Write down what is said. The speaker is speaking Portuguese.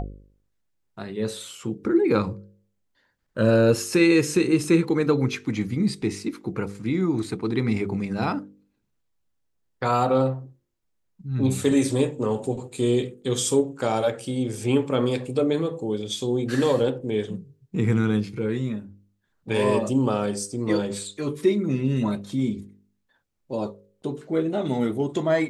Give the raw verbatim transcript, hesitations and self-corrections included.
Aí é super legal. Você recomenda algum tipo de vinho específico para frio? Você poderia me recomendar? Cara, Hum. infelizmente não, porque eu sou o cara que vinho pra mim é tudo a mesma coisa. Eu sou ignorante mesmo. Ignorante para vinho? É Ó, demais, eu, demais. eu tenho um aqui, ó, tô com ele na mão. Eu vou tomar